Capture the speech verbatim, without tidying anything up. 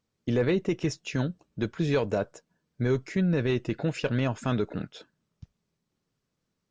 Il avait été question de plusieurs dates, mais aucune n'avait été confirmée en fin de compte.